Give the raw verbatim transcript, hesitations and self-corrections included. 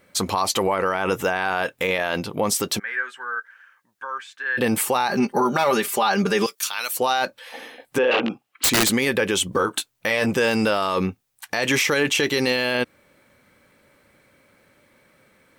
some pasta water out of that. And once the tomatoes were bursted and flattened, or not really flattened, but they look kind of flat, then, excuse me, I just burped. And then um, add your shredded chicken in.